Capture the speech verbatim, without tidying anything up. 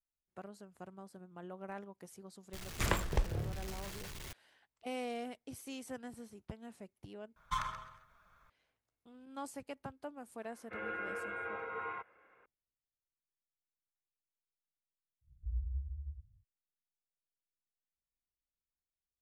perro se enferma o se me malogra algo que sigo sufriendo porque la refrigeradora la odio. Eh, y sí, se necesita en efectivo. No sé qué tanto me fuera a servir de esa forma.